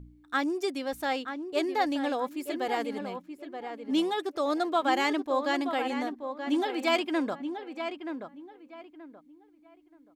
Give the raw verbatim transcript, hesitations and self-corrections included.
അഞ്ച് ദിവസമായി എന്താ നിങ്ങൾ ഓഫീസിൽ വരാതിരുന്നേ? നിങ്ങൾക്ക് തോന്നുമ്പോ വരാനും പോകാനും കഴിയുന്ന നിങ്ങൾ വിചാരിക്കണുണ്ടോ? നിങ്ങൾ വിചാരിക്കണുണ്ടോ? നിങ്ങൾ വിചാരിക്കണുണ്ടോ? നിങ്ങൾ വിചാരിക്കണുണ്ടോ?